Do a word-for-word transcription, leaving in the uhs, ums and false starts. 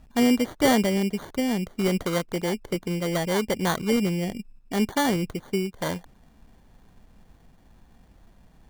I understand, I understand, he interrupted her, taking the letter but not reading it, and trying to soothe her.